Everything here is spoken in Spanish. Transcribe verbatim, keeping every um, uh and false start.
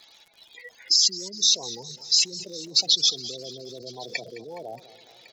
Sion Sono siempre usa su sombrero negro de marca Rebora